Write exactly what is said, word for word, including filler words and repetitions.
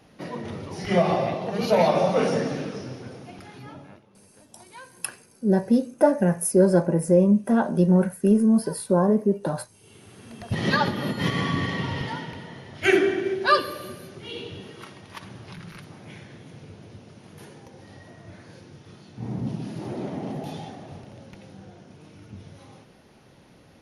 La Pitta graziosa presenta dimorfismo sessuale piuttosto.